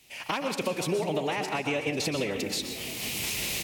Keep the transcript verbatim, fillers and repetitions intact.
I want us to focus more on the last idea in the similarities.